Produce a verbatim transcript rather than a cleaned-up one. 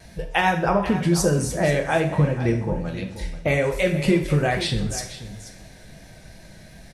Um, our producers, eh, I call it M K Productions.